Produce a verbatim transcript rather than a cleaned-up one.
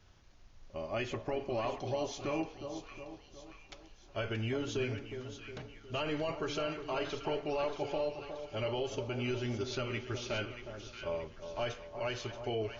uh, isopropyl alcohol stove. I've been using ninety-one percent isopropyl alcohol, and I've also been using the seventy percent uh, isopropyl